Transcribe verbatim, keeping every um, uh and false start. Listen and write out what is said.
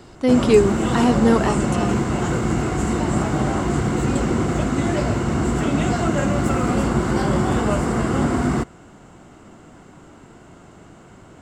Thank you. I have no appetite.